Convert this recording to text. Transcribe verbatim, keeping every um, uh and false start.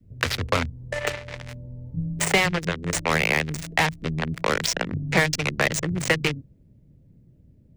Sam was on this morning. I was asking him for some parenting advice, and he said he